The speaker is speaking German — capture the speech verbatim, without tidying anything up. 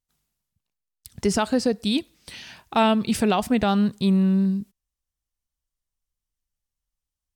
Die Sache ist halt die, ähm, ich verlaufe mich dann in